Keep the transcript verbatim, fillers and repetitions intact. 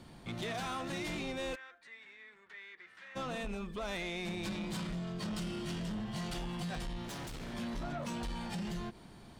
Yeah, I'll leave it up to you, baby, fill in the blank.